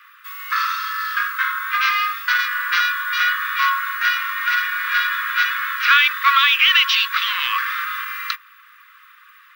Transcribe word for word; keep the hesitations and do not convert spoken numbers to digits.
Time for my energy claw.